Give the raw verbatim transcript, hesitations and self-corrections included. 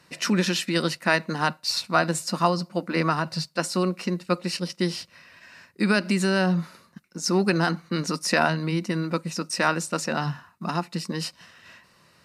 schulische Schwierigkeiten hat, weil es zu Hause Probleme hat, dass so ein Kind wirklich richtig über diese sogenannten sozialen Medien, wirklich sozial ist das ja wahrhaftig nicht,